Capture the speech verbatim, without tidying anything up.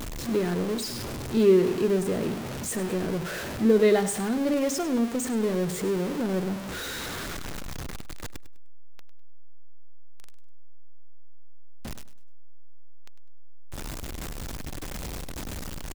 diálogos y, y desde ahí se han quedado. Lo de la sangre, eso no te sabría decir, ¿eh? La verdad.